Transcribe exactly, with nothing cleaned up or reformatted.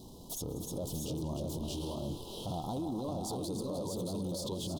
for, for F and G line. F and G line. Uh, I didn't realize it was a, like a landing station